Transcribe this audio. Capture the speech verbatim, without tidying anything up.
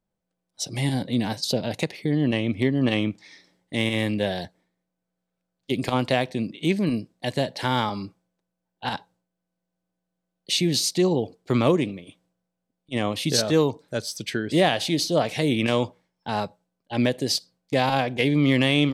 So, man, you know, so I kept hearing her name, hearing her name, and uh, getting contact. And even at that time, I, she was still promoting me. You know, she's yeah, still. That's the truth. Yeah, she was still like, hey, you know, uh, I met this guy, I gave him your name,